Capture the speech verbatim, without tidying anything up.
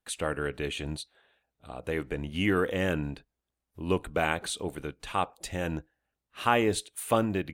Kickstarter editions. Uh, they have been year-end look-backs over the top ten highest funded